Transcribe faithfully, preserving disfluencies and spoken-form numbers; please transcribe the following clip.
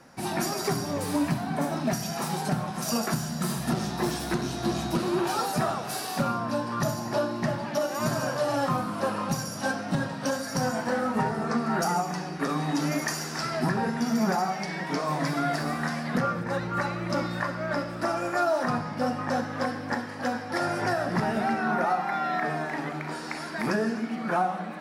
Round